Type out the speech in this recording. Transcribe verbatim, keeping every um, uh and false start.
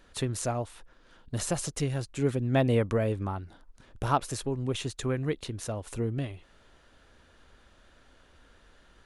to himself, "Necessity has driven many a brave man. Perhaps this one wishes to enrich himself through me."